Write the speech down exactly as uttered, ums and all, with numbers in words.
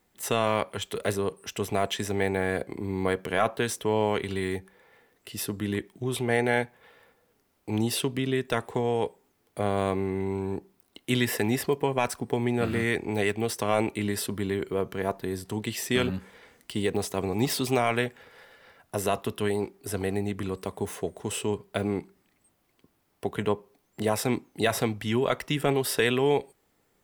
Ca, što, also, što znači za mene moje prijateljstvo ili ki su bili uz mene, nisu bili tako, um, ili se nismo po Hrvatsku pominjali mm-hmm. na jednu stran, ili su bili uh, prijatelji iz drugih sil, mm-hmm. ki jednostavno nisu znali, a zato to in za mene ni bilo tako v fokusu. Um, pokaj do, ja sam, ja sam bil aktivan v selu,